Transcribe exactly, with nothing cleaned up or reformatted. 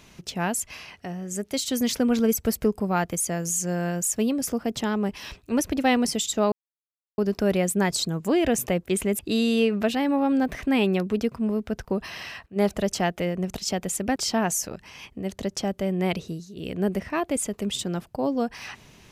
час, за те, що знайшли можливість поспілкуватися з своїми слухачами. Ми сподіваємося, що аудиторія значно виросте після цього. І бажаємо вам натхнення в будь-якому випадку не втрачати, не втрачати себе часу, не втрачати енергії, надихатися тим, що навколо.